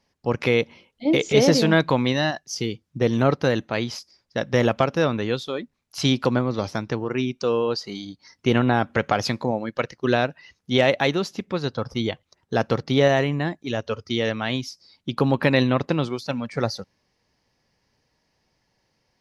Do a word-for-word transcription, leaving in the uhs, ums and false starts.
porque ¿En eh, esa es serio? una comida, sí, del norte del país, o sea, de la parte de donde yo soy, sí comemos bastante burritos y tiene una preparación como muy particular. Y hay, hay dos tipos de tortilla, la tortilla de harina y la tortilla de maíz. Y como que en el norte nos gustan mucho las